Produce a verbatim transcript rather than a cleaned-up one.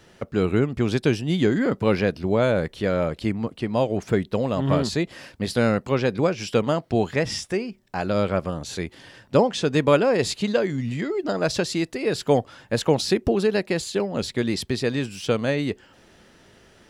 le rhume. Puis aux États-Unis, il y a eu un projet de loi qui, a, qui, est, qui est mort au feuilleton l'an mmh. passé, mais c'est un projet de loi justement pour rester à l'heure avancée. Donc, ce débat-là, est-ce qu'il a eu lieu dans la société? Est-ce qu'on, est-ce qu'on s'est posé la question? Est-ce que les spécialistes du sommeil